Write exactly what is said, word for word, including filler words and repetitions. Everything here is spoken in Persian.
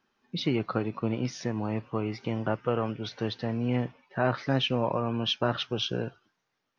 میشه یه کاری کنی این سه ماه پاییز که اینقدر برام دوست داشتنیه تلخ نشه و آرامش‌بخش باشه؟